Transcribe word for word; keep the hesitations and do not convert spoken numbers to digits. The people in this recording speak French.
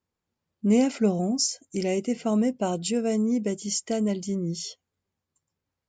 Né à Florence, il a été formé par Giovanni Battista Naldini.